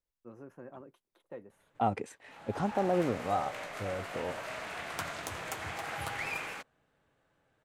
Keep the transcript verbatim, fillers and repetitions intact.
そうそれそれあの聞きたいです。あ、OK です。簡単な部分は、えーと